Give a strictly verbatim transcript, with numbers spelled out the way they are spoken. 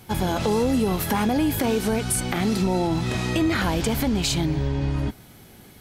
Cover all your family favorites and more in high definition.